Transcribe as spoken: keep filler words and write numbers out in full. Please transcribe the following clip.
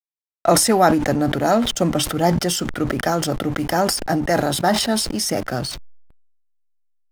El seu hàbitat natural són pasturatges subtropicals o tropicals en terres baixes i seques.